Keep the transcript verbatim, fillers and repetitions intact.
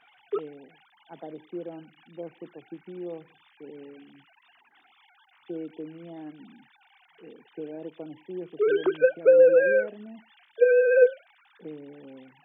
eh, aparecieron doce positivos eh, que tenían eh, que ver con estudios que se habían iniciado el día viernes. Eh,